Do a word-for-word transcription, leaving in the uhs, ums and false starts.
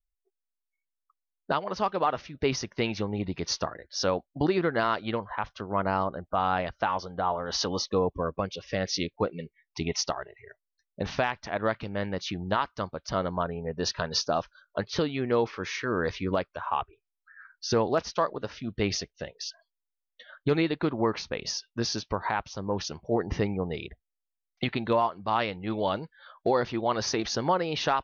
Now, I want to talk about a few basic things you'll need to get started. So, believe it or not, you don't have to run out and buy a one thousand dollar oscilloscope or a bunch of fancy equipment to get started here. In fact, I'd recommend that you not dump a ton of money into this kind of stuff until you know for sure if you like the hobby. So, let's start with a few basic things. You'll need a good workspace. This is perhaps the most important thing you'll need. You can go out and buy a new one, or if you want to save some money, shop